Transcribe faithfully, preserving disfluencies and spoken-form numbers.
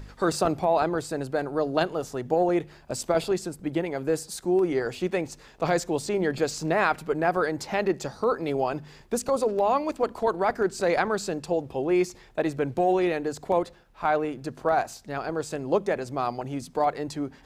Her son Paul Emerson has been relentlessly bullied, especially since the beginning of this school year. She thinks the high school senior just snapped but never intended to hurt anyone. This goes along with what court records say Emerson told police, that he's been bullied and is, quote, highly depressed. Now, Emerson looked at his mom when he's brought into